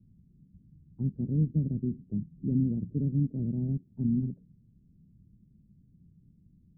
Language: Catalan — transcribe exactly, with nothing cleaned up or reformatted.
El carrer és d'obra vista i amb obertures enquadrades amb marcs